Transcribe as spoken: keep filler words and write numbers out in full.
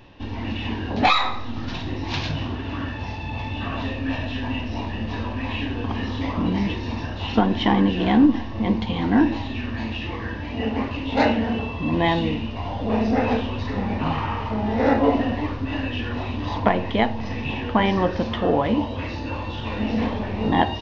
Sunshine again, and Tanner. And then Spikette playing with the toy. And that's